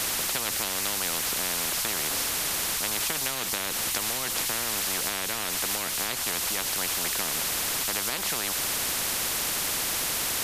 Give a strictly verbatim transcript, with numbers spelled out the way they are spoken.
killer polynomials and series. And you should know that the more terms you add on, the more accurate the estimation becomes. But eventually,